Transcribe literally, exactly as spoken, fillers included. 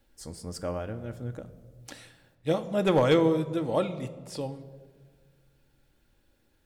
sånn som det skal være under F N-uka? Ja, nei, det var jo det var litt som